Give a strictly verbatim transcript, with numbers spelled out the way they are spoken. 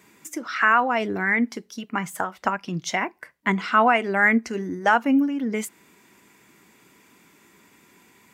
to how I learned to keep my self-talk in check and how I learned to lovingly listen